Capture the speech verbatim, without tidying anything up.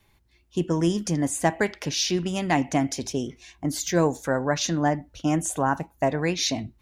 He believed in a separate Kashubian identity and strove for a Russian-led pan-Slavic federation.